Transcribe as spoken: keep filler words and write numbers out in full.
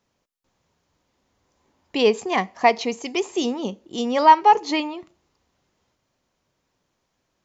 песня хочу себе синий и не lamborghini